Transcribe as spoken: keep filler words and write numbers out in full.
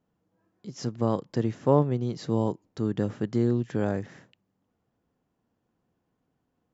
it's about thirty four minutes' walk to Daffodil Drive